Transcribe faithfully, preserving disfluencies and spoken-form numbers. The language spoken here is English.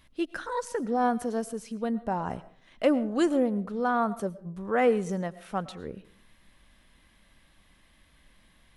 He cast a glance at us as he went by, a withering glance of brazen effrontery.